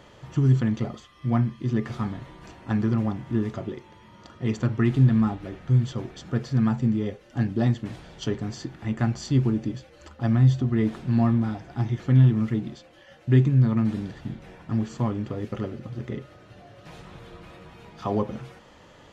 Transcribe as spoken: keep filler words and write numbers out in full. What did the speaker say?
two different claws. One is like a hammer, and the other one like a blade. I start breaking the map. By doing so, spreads the math in the air and blinds me, so I can see, I can't see what it is. I manage to break more math, and he finally rages, breaking the ground beneath him, and we fall into a deeper level of the cave. However,